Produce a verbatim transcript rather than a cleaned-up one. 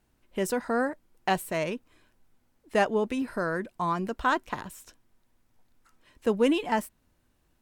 his or her essay that will be heard on the podcast. The winning essay